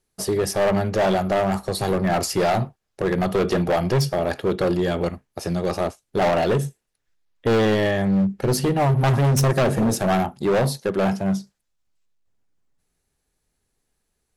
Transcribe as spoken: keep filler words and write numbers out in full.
así que seguramente adelantaron unas cosas a la universidad, porque no tuve tiempo antes, ahora estuve todo el día, bueno, haciendo cosas laborales. Eh, pero sí, no, más bien cerca del fin de semana. ¿Y vos qué planes tenés?